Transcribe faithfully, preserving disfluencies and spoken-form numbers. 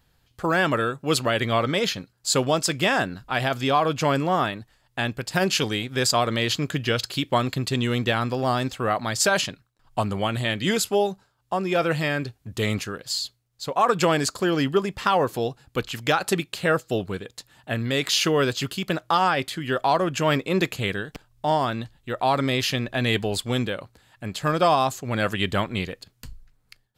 parameter was writing automation. So once again, I have the AutoJoin line, and potentially this automation could just keep on continuing down the line throughout my session. On the one hand, useful, on the other hand, dangerous. So AutoJoin is clearly really powerful, but you've got to be careful with it, and make sure that you keep an eye to your AutoJoin indicator on your Automation Enables window, and turn it off whenever you don't need it.